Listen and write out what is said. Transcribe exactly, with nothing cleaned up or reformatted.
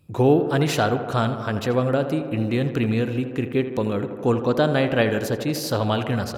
घोव आनी शाहरुख खान हांचे वांगडा ती इंडियन प्रिमियर लीग क्रिकेट पंगड कोलकाता नायट रायडर्साची सहमालकीण आसा.